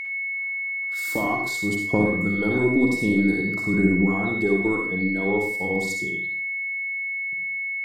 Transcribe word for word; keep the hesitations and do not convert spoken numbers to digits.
Fox was part of the memorable team that included Ron Gilbert and Noah Falstein.